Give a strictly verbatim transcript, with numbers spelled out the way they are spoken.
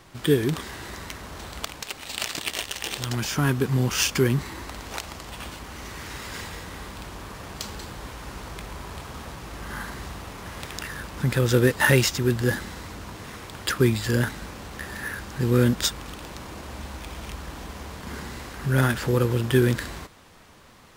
do, I'm going to try a bit more string. I think I was a bit hasty with the twigs there. They weren't right for what I was doing.